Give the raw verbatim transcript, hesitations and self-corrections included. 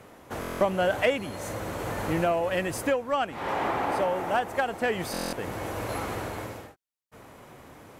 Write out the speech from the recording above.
from the eighties, you know, and it's still running. So that's got to tell you something.